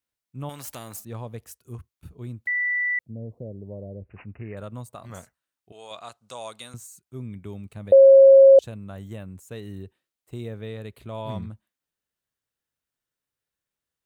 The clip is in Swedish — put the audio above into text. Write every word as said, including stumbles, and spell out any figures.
någonstans jag har växt upp och inte mig själv vara representerad någonstans. Nej. Och att dagens ungdom kan känna igen sig i tv, reklam, mm.